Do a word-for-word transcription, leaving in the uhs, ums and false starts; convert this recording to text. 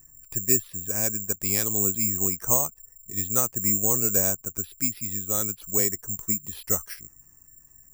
To this is added that the animal is easily caught. It is not to be wondered at that the species is on its way to complete destruction.